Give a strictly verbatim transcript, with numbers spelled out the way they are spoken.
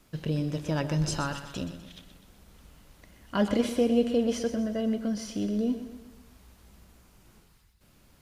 a prenderti, ad agganciarti. Altre serie che hai visto che magari mi consigli?